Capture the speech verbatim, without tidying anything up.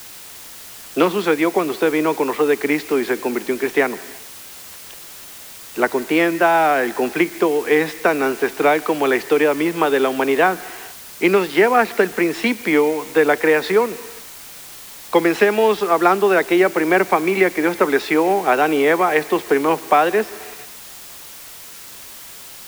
No sucedió cuando usted vino a conocer de Cristo y se convirtió en cristiano. La contienda, el conflicto es tan ancestral como la historia misma de la humanidad y nos lleva hasta el principio de la creación. Comencemos hablando de aquella primera familia que Dios estableció, Adán y Eva, estos primeros padres.